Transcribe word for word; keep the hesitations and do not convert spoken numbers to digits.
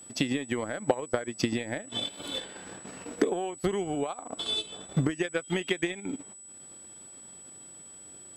चीज़ें जो हैं, बहुत सारी चीज़ें हैं। तो वो शुरू हुआ विजयदशमी के दिन।